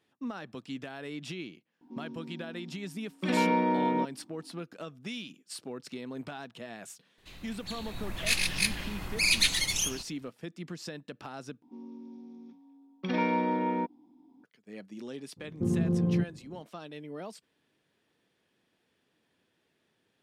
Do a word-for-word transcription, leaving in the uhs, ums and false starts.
my bookie dot a g. my bookie dot a g is the official online sportsbook of the Sports Gambling Podcast. Use the promo code S G P fifty to receive a fifty percent deposit. They have the latest betting stats and trends you won't find anywhere else.